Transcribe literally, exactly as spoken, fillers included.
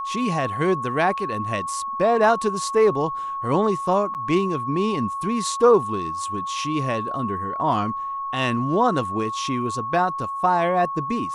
She had heard the racket and had sped out to the stable, her only thought being of me and three stove lids which she had under her arm, and one of which she was about to fire at the beast.